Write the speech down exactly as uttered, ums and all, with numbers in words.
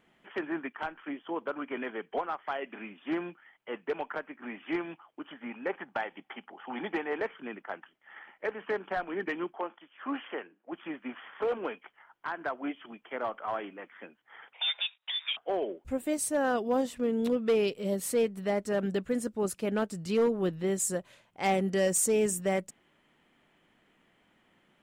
in the country so that we can have a bona fide regime, a democratic regime which is elected by the people. So we need an election in the country. At the same time, we need a new constitution, which is the framework under which we carry out our elections. Oh. Professor Washington Ncube has said that um, the principals cannot deal with this uh, and uh, says that